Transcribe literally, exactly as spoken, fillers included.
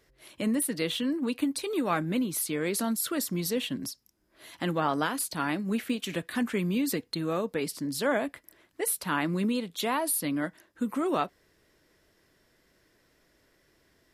In this edition, we continue our mini-series on Swiss musicians. And while last time we featured a country music duo based in Zurich, this time we meet a jazz singer who grew up